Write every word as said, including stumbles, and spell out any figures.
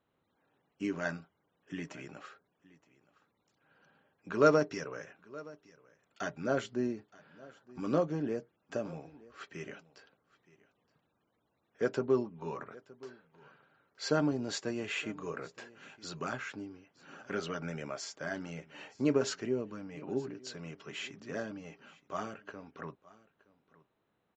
Иван Литвинов. Глава первая. Однажды, много лет тому вперед. Это был город. Самый настоящий город, с башнями, разводными мостами, небоскребами, улицами и площадями, парком, прудом.